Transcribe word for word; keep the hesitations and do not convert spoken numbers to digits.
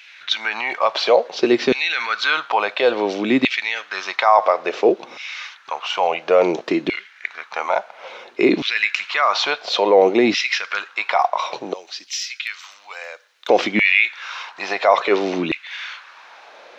Du menu Options, sélectionnez le module pour lequel vous voulez définir des écarts par défaut. Donc ça, on y donne T deux, exactement. Et vous allez cliquer ensuite sur l'onglet ici qui s'appelle Écarts. Donc c'est ici que vous euh, configurez les écarts que vous voulez.